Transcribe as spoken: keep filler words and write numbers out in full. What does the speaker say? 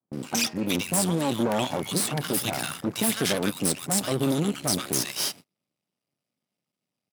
wie den Sauvignon Blanc aus Südafrika, die Flasche bei uns nur zwei Euro neunundzwanzig.